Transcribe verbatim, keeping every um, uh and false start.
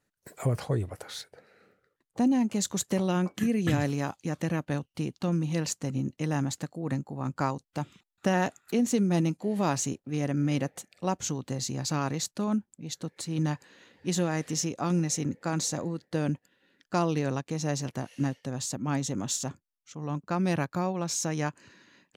ovat hoivata sitä. Tänään keskustellaan kirjailija ja terapeutti Tommi Helstedin elämästä kuuden kuvan kautta. Tämä ensimmäinen kuvasi viedä meidät lapsuuteesi ja saaristoon. Istut siinä isoäitisi Agnesin kanssa Uuttöön kallioilla kesäiseltä näyttävässä maisemassa. Sulla on kamera kaulassa ja